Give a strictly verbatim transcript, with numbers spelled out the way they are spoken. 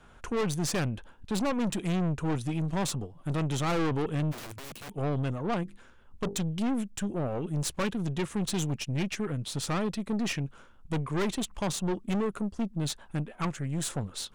towards this end does not mean to aim towards the impossible and undesirable end of making all men alike, but to give to all, in spite of the differences which nature and society condition, the greatest possible inner completeness and outer usefulness.